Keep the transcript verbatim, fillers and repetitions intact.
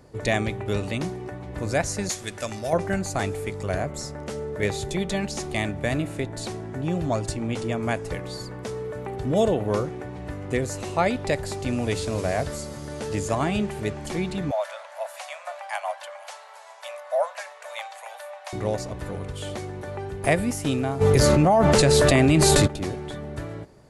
Academic building possesses with the modern scientific labs where students can benefit new multimedia methods. Moreover, there's high-tech stimulation labs designed with three D model of human anatomy in order to improve growth approach. Avicenna is not just an institute,